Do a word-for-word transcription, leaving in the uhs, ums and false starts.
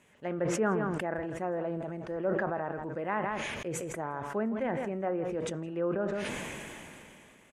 La inversión que ha realizado el Ayuntamiento de Lorca para recuperar esta fuente asciende a dieciocho mil euros